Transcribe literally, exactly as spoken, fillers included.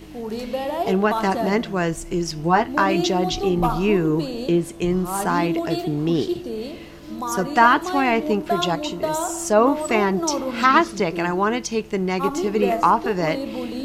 And what that meant was, is what I judge in you is inside of me. So that's why I think projection is so fantastic, and I want to take the negativity off of it